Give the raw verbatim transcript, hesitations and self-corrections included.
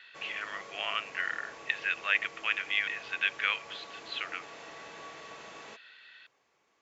camera wander? Is it like a point of view? Is it a ghost? Sort of